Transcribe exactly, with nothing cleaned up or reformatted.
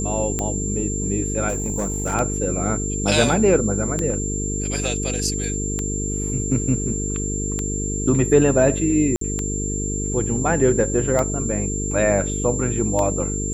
mal, mal meio, meio, sei lá, desengonçado, sei lá. Mas é. é maneiro, mas é maneiro. É verdade, parece mesmo. Tu me fez lembrar de... Pô, de um maneiro, deve ter jogado também. É, Sombras de Mordor.